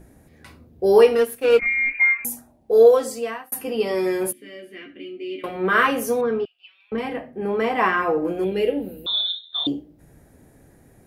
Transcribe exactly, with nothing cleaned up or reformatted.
Oi, meus queridos! Hoje as crianças aprenderam mais um amiguinho numeral, o número vinte.